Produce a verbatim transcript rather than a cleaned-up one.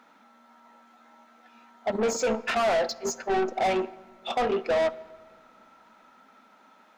A missing part is called a polygon.